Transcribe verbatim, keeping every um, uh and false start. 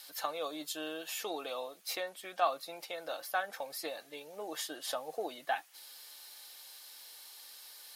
曾有一支树流迁居到今天的三重县铃鹿市神户一带。